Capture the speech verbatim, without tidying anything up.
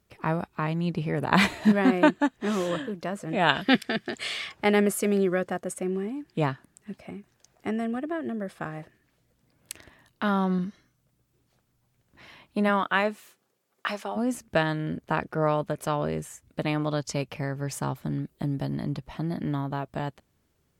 I, I need to hear that. Right. Oh, who doesn't? Yeah. And I'm assuming you wrote that the same way? Yeah. Okay. And then what about number five? Um, you know, I've I've always been that girl that's always been able to take care of herself and, and been independent and all that. But at the,